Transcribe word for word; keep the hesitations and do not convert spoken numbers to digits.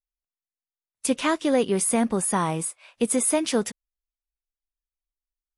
To calculate your sample size, it's essential to